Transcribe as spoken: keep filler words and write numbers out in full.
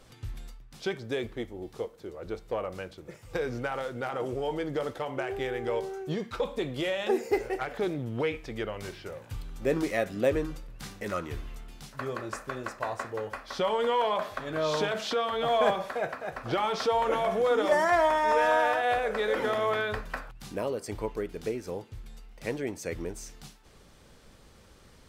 Chicks dig people who cook too. I just thought I mentioned that. There's not a, not a woman gonna come back in and go, you cooked again? I couldn't wait to get on this show. Then we add lemon and onion. Do them as thin as possible. Showing off, you know. Chef showing off. John showing off with him. Yeah. Yeah, get it going. Now let's incorporate the basil, tangerine segments,